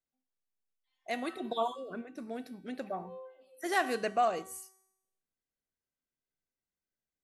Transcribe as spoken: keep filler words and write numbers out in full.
É muito bom, é muito, muito, muito bom. Você já viu The Boys?